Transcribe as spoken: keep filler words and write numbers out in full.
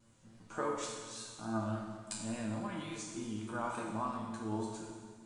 approach this. Um, and I want to use the graphic modeling tools to